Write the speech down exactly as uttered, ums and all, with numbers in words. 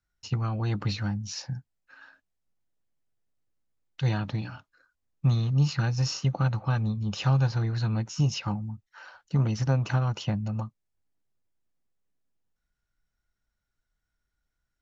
西瓜我也不喜欢吃。对呀，对呀。你你喜欢吃西瓜的话，你你挑的时候有什么技巧吗？就每次都能挑到甜的吗？